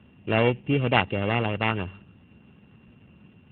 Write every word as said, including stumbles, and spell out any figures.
แล้วพี่เขาด่าแกว่าอะไรบ้างอ่ะ